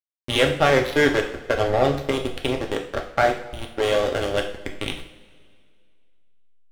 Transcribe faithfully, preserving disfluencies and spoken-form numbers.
The Empire Service has been a long-standing candidate for high-speed rail and electrification.